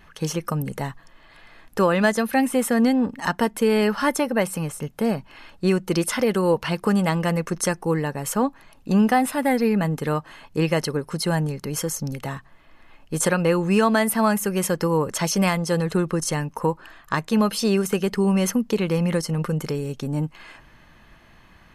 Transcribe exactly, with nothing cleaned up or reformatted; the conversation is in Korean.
계실 겁니다. 또 얼마 전 프랑스에서는 아파트에 화재가 발생했을 때 이웃들이 차례로 발코니 난간을 붙잡고 올라가서 인간 사다리를 만들어 일가족을 구조한 일도 있었습니다. 이처럼 매우 위험한 상황 속에서도 자신의 안전을 돌보지 않고 아낌없이 이웃에게 도움의 손길을 내밀어주는 분들의 얘기는